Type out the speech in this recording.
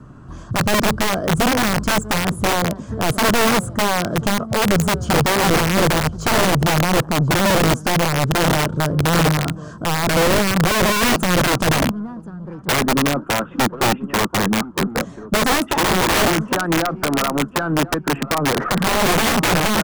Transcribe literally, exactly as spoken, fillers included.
Pentru că zilele acestea se, se reunesc chiar optzeci de ani de cea mai mare pogrom în istoria evreilor din Bună dimineața, și toți celor care ne ascultă. La mulți ani, iartă-mă, la mulți ani de Petru și Pavel.